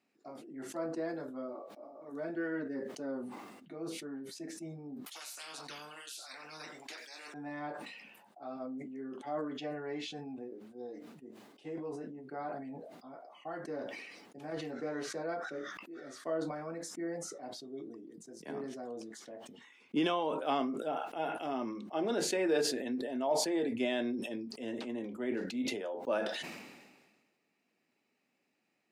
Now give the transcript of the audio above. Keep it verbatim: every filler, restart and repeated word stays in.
uh, your front end of a, a render that uh, goes for sixteen plus thousand dollars. I don't know that you can get better than that. Um, your power regeneration, the, the, the cables that you've got, I mean, uh, hard to imagine a better setup, but as far as my own experience, absolutely. It's as yeah. good as I was expecting. You know, um, uh, um, I'm going to say this, and, and I'll say it again and in, in, in greater detail, but